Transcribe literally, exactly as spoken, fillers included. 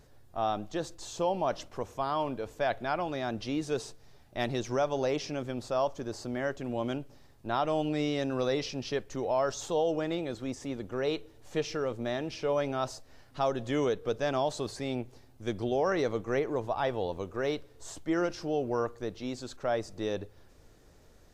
Um, just so much profound effect, not only on Jesus and his revelation of himself to the Samaritan woman, not only in relationship to our soul winning as we see the great fisher of men showing us how to do it, but then also seeing the glory of a great revival, of a great spiritual work that Jesus Christ did